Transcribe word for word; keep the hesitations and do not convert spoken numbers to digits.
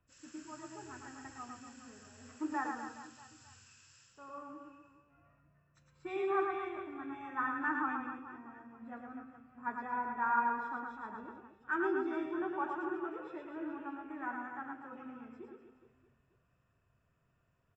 কিছু পর্যন্ত মাথা মাথা কমপ্লিট হয়ে যায়। তো সেইভাবে মানে রান্না হয়নি, যেমন ভাজা ডাল সব সাজিয়ে আমি যেগুলো পছন্দ করি সেগুলো মোটামুটি রান্নাটা আমি করে নিয়েছি।